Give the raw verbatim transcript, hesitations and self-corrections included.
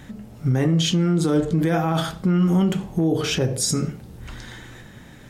Menschen sollten wir achten und hochschätzen.